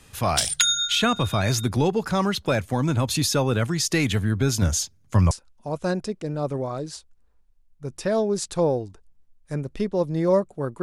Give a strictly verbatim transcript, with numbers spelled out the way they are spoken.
Shopify. Shopify is the global commerce platform that helps you sell at every stage of your business. From the authentic and otherwise, the tale was told, and the people of New York were